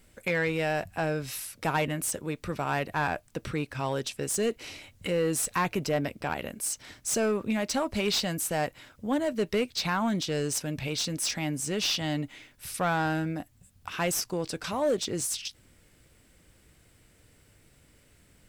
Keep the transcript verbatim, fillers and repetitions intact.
area of guidance that we provide at the pre-college visit is academic guidance. So, you know, I tell patients that one of the big challenges when patients transition from high school to college is